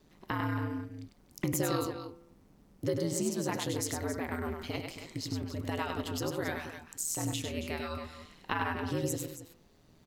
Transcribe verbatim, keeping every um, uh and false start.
Um, and so the disease was actually discovered by Arnold Pick. I just want to point that out, which was over a century ago. Um, he was a